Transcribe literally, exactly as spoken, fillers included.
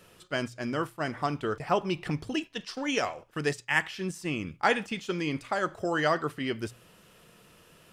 Spence and their friend Hunter to help me complete the trio for this action scene. I had to teach them the entire choreography of this